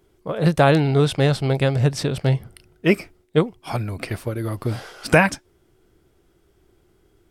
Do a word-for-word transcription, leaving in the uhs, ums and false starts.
Og er det dejligt, noget smager, som man gerne vil have det til at smage. Ikke? Jo. Hold nu kæft, hvor er det godt gået. Stærkt.